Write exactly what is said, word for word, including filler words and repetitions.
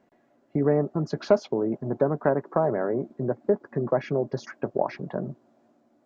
He ran unsuccessfully in the Democratic primary in the fifth Congressional District of Washington.